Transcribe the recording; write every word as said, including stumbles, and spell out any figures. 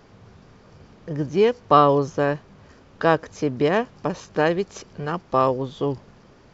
Где пауза? Как тебя поставить на паузу?